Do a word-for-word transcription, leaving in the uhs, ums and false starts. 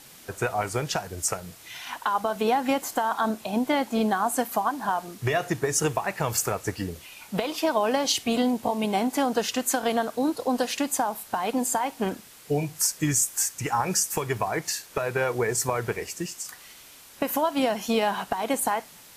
Hätte also entscheidend sein. Aber wer wird da am Ende die Nase vorn haben? Wer hat die bessere Wahlkampfstrategie? Welche Rolle spielen prominente Unterstützerinnen und Unterstützer auf beiden Seiten? Und ist die Angst vor Gewalt bei der U S-Wahl berechtigt? Bevor wir hier beide Seiten